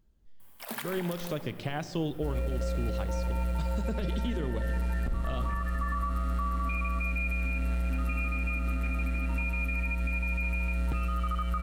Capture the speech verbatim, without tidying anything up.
Very much like a castle or an old school high school. Either way. Um,